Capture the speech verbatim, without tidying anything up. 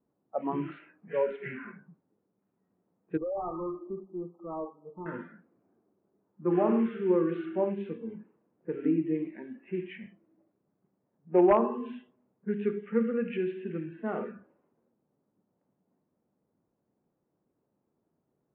amongst God's people. Today our Lord speaks to a crowd of the thousands, the ones who are responsible for leading and teaching, the ones who took privileges to themselves